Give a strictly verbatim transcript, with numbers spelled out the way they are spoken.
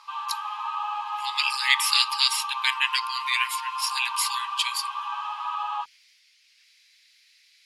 Normal heights are thus dependent upon the reference ellipsoid chosen.